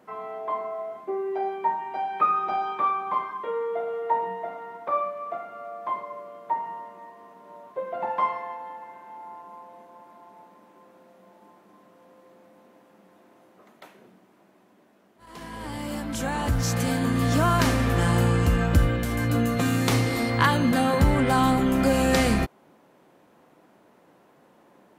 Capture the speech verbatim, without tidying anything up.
I'm no longer